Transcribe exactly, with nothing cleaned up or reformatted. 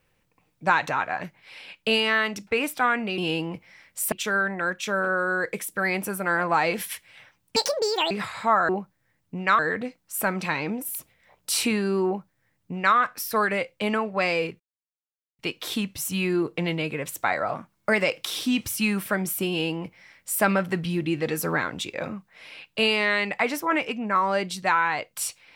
that data. And based on naming such nurture experiences in our life, it can be very hard, not sometimes, to not sort it in a way that keeps you in a negative spiral or that keeps you from seeing some of the beauty that is around you. And I just want to acknowledge that